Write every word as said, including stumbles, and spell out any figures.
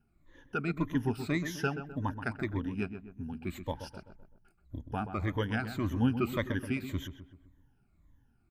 Também porque vocês são uma categoria muito exposta. O Papa reconhece os muitos sacrifícios